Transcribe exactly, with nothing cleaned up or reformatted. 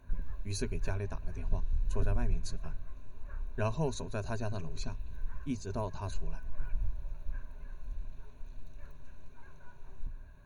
于是给家里打了电话，坐在外面吃饭，然后守在他家的楼下，一直到他出来。